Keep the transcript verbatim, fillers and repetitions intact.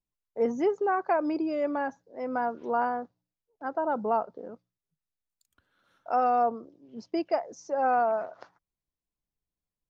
Is this Knockout Media in my in my live? I thought I blocked him. Um, speak. Uh,